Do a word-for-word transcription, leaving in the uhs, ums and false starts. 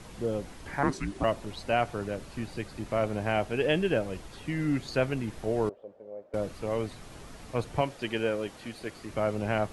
the passing prop for Stafford at two sixty-five and a half. It ended at like two seventy-four or something like that. So I was I was pumped to get it at like two sixty-five and a half.